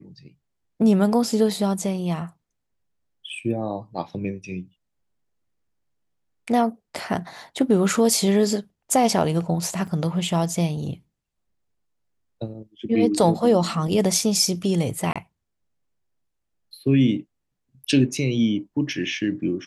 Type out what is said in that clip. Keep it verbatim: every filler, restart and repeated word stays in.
用建议？你们公司就需要建议啊？需要哪方面的建议？那要看，就比如说，其实是再小的一个公司，它可能都会需要建议，嗯，就因为比如说，总会有行业的信息壁垒在。所以这个建议不只是比如说